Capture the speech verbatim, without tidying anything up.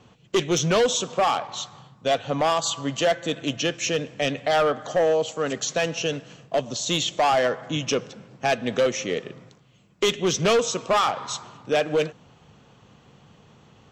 It was no surprise that Hamas rejected Egyptian and Arab calls for an extension of the ceasefire Egypt had negotiated. It was no surprise that when